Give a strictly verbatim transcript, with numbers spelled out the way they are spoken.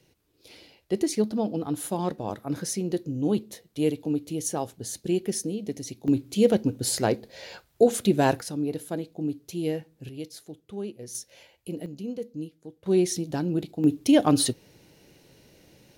Dit is heeltemal onaanvaarbaar, aangesien dit nooit deur die komitee self bespreek is nie. Dit is die komitee wat moet besluit of die werksaamhede van die komitee reeds voltooi is, en indien dit nie voltooi is nie, dan moet die komitee aansoek